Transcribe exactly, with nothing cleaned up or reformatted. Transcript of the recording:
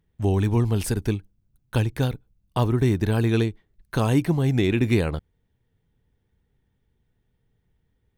Volleyball മത്സരത്തിൽ കളിക്കാർ അവരുടെ എതിരാളികളെ കായികമായി നേരിടുകയാണ്.